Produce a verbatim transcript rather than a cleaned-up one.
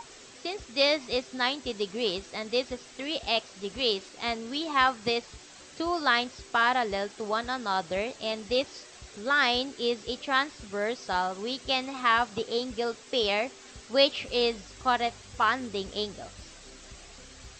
Since this is ninety degrees and this is three x degrees, and we have these two lines parallel to one another, and this line is a transversal, we can have the angle pair, which is corresponding angles.